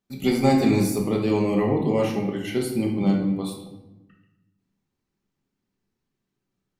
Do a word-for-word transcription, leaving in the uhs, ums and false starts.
Признательность за проделанную работу вашему предшественнику на этом посту.